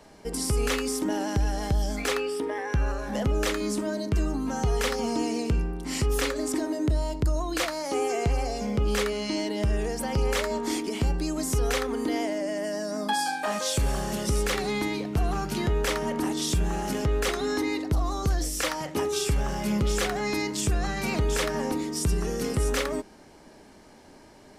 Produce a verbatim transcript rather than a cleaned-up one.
To see smile, memories running through my head, feelings coming back, oh yeah, yeah, and it hurts like hell, you're happy with someone else. I try to stay occupied, I try to put it all aside, I try and try and try and try, still it's no.